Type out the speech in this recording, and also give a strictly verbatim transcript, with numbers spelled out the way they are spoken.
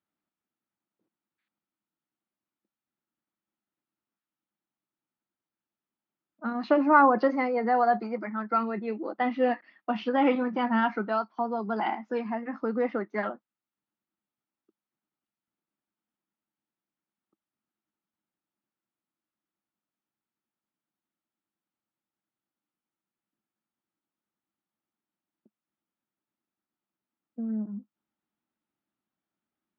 嗯，说实话，我之前也在我的笔记本上装过第五，但是我实在是用键盘和鼠标操作不来，所以还是回归手机了。嗯。